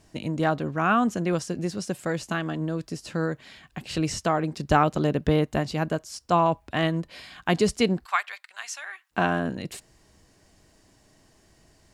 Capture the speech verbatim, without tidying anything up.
in the other rounds. And it was this was the first time I noticed her actually starting to doubt a little bit, and she had that stop, and I just didn't quite recognize her. And it